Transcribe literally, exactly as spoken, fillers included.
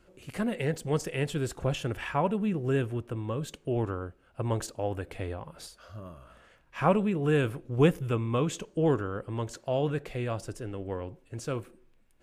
he kind of ans- wants to answer this question of how do we live with the most order amongst all the chaos? Huh. How do we live with the most order amongst all the chaos that's in the world? And so